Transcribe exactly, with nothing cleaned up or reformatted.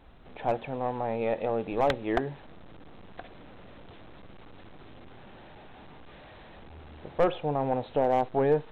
try to turn on my uh, L E D light here. The first one I want to start off with